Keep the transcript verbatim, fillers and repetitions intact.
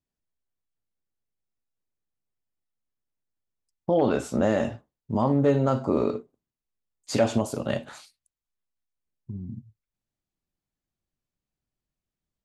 そうですね。まんべんなく散らしますよね。うん